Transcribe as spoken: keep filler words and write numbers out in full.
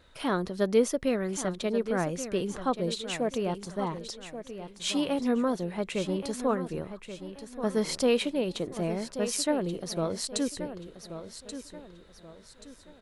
account of the disappearance of Jenny Price being published shortly after that. She and her mother had driven to Thornville, but the station agent there was surly as well as stupid.